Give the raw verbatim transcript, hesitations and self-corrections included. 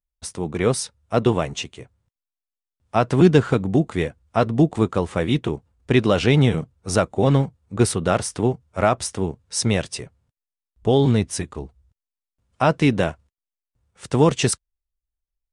грез, одуванчики. От выдоха к букве, от буквы к алфавиту, предложению, закону, государству, рабству, смерти. Полный цикл. От и до. В творческом